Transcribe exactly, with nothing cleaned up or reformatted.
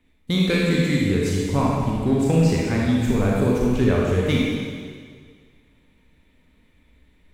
应根据具体的情况评估风险和益处来做出治疗决定。